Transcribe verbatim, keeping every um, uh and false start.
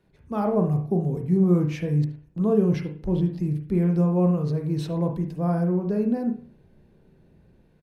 Már vannak komoly gyümölcsei, nagyon sok pozitív példa van az egész alapítványról, de innen